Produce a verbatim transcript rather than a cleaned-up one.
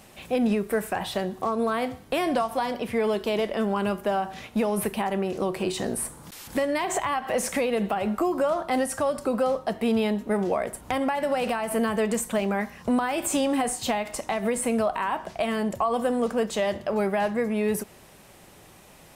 in your profession, online and offline if you're located in one of the Yols Academy locations. The next app is created by Google and it's called Google Opinion Rewards. And by the way guys, another disclaimer, my team has checked every single app and all of them look legit. We read reviews.